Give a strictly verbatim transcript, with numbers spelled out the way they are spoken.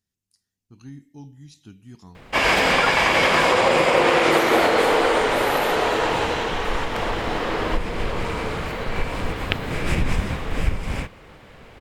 Rue Auguste Durand.